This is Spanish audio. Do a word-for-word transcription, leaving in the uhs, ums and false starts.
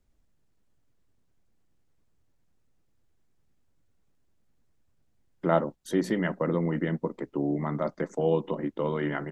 Claro, sí, sí, me acuerdo muy bien porque tú mandaste fotos y todo y a mí